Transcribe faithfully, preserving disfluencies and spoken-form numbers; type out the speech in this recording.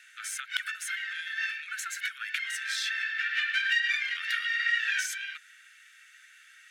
作曲の才能を埋もれさせてはいけませんし、またそんな